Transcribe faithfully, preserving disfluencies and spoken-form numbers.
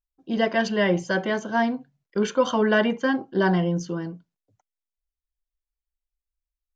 Irakaslea izateaz gain, Eusko Jaurlaritzan lan egin zuen.